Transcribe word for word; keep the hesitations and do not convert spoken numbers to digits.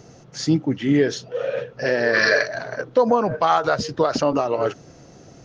cinco dias, é, tomando par da situação da loja.